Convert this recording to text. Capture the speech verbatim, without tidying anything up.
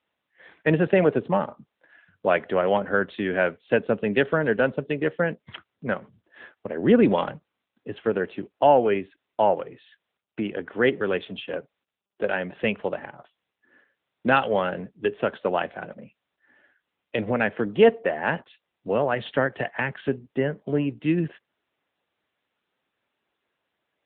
And it's the same with its mom. Like, do I want her to have said something different or done something different? No. What I really want is for there to always, always be a great relationship that I'm thankful to have, not one that sucks the life out of me. And when I forget that, well, I start to accidentally do